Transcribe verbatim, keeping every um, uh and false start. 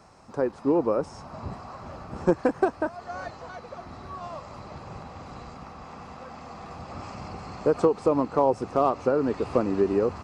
type school bus. Let's hope someone calls the cops. That would make a funny video.